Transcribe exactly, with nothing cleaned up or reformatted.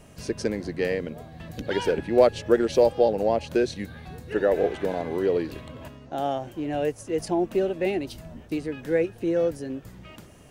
six innings a game. And like I said, if you watched regular softball and watched this, you'd figure out what was going on real easy. Uh, you know, it's, it's home field advantage. These are great fields, and